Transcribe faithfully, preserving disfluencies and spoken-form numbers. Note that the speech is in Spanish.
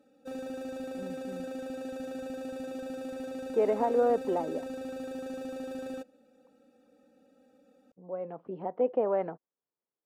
¿Quieres algo de playa? Bueno, fíjate que, bueno,